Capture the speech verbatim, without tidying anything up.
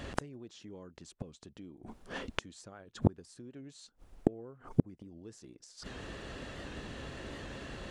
Say which you are disposed to do, to side with the suitors or with Ulysses.